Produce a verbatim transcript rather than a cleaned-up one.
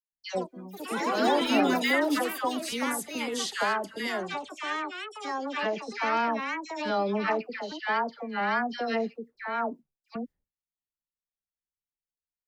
Não, não contínua que meio chato, né? Vai ficar, não, não vai ficar chato, nada, vai ficar